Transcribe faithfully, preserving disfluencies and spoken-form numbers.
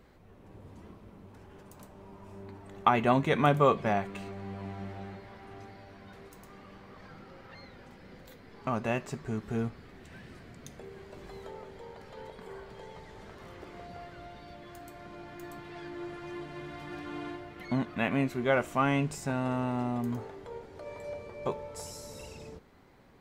I don't get my boat back. Oh, that's a poo-poo. Mm, that means we gotta find some boats.